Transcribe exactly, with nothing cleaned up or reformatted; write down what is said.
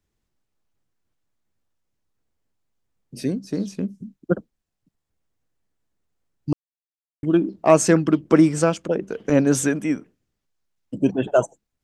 Sim, sim, sim. Há sempre perigos à espreita. É nesse sentido. E tu tens de estar